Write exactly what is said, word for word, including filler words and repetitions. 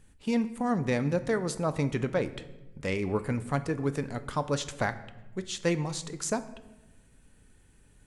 He informed them that there was nothing to debate. They were confronted with an accomplished fact which they must accept.